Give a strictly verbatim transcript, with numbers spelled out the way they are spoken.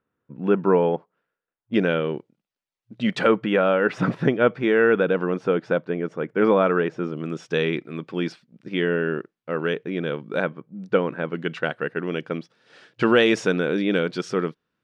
liberal, you know, utopia or something up here that everyone's so accepting. It's like there's a lot of racism in the state, and the police here are, you know, have don't have a good track record when it comes to race, and uh, you know, just sort of